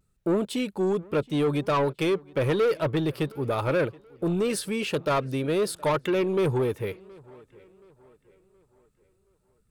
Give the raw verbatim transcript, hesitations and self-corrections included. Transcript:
ऊंची कूद प्रतियोगिताओं के पहले अभिलिखित उदाहरण उन्नीसवीं शताब्दी में स्कॉटलैंड में हुए थे।